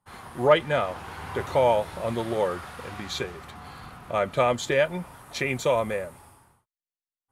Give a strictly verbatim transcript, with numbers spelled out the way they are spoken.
right now to call on the Lord and be saved. I'm Tom Stanton, Chainsaw Man.